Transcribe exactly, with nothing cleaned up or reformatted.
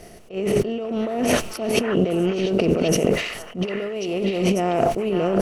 es lo más fácil del mundo que hay por hacer. Yo lo veía y yo decía, uy, no,